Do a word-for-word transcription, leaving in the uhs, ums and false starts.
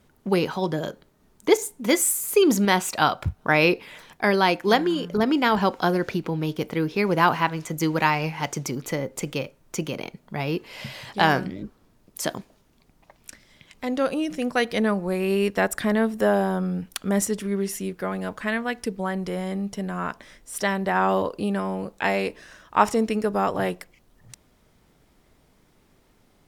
wait, hold up. This this seems messed up, right? Or like, let me let me now help other people make it through here without having to do what I had to do to to get to get in, right? Yeah. Um, so. And don't you think, like, in a way, that's kind of the um, message we received growing up, kind of like to blend in, to not stand out. You know, I often think about, like,